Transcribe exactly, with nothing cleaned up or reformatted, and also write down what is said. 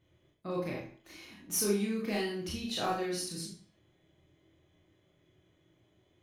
Okay. So you can teach others to